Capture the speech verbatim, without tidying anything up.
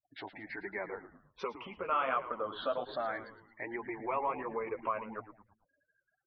potential future together. So keep an eye out for those subtle signs, and you'll be well on your way to finding your